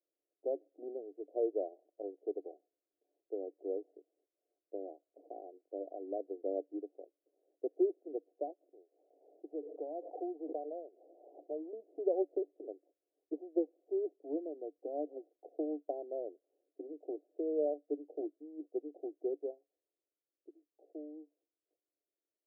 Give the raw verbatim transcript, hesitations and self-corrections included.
God's dealings with Hagar are incredible. They are gracious. They are kind. They are loving. They are beautiful. The first thing that strikes me is that God calls her by name. Now read through the Old Testament. This is the first woman that God has called by name. He didn't call Sarah, didn't call Eve, didn't call Deborah. But he calls